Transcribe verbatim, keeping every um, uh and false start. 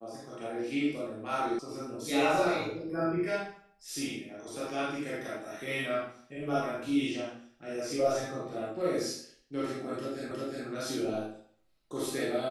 vas a encontrar el Hilton, el Marriott, entonces no, si vas a la Ya. costa atlántica, sí, en la costa atlántica, en Cartagena, en Barranquilla, allá sí vas a encontrar pues lo que encuentras en una ciudad costera